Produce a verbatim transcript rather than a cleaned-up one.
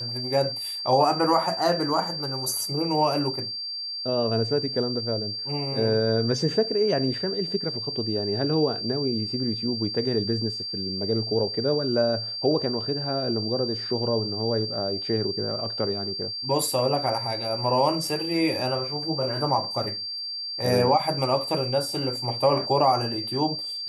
بجد. هو قابل واحد قابل واحد من المستثمرين وهو قال له كده. اه انا سمعت الكلام ده فعلا. امم. آه بس مش فاكر ايه يعني، مش فاهم ايه الفكره في الخطوه دي يعني. هل هو ناوي يسيب اليوتيوب ويتجه للبيزنس في المجال الكوره وكده، ولا هو كان واخدها لمجرد الشهره وان هو يبقى يتشهر وكده اكتر يعني وكده؟ بص اقول لك على حاجه، مروان سري انا بشوفه بني ادم عبقري. آه، تمام. واحد من اكتر الناس اللي في محتوى الكوره على اليوتيوب.